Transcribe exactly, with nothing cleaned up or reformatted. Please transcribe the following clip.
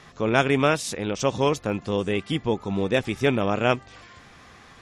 con lágrimas en los ojos, tanto de equipo como de afición navarra,